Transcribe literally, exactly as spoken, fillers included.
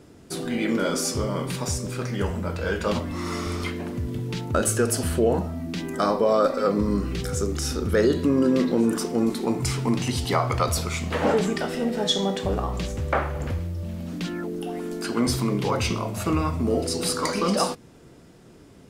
Zugegeben, er ist äh, fast ein Vierteljahrhundert älter als der zuvor, aber ähm, da sind Welten und, und, und, und Lichtjahre dazwischen. Der sieht auf jeden Fall schon mal toll aus. Übrigens von einem deutschen Abfüller, Malts of Scotland.